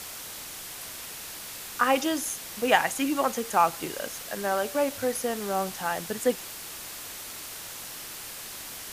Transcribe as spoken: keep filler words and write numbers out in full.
I just but yeah, I see people on TikTok do this, and they're like, "Right person, wrong time," but it's like